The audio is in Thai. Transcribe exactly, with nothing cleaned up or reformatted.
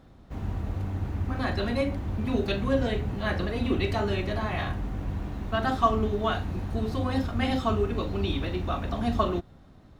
มันอาจจะไม่ได้อยู่กันด้วยเลยอาจจะไม่ได้อยู่ด้วยกันเลยก็ได้อ่ะแล้วถ้าเขารู้อ่ะกูสู้ไม่ไม่ให้เขารู้ดีกว่ากูหนีไปดีกว่าไม่ต้องให้เขารู้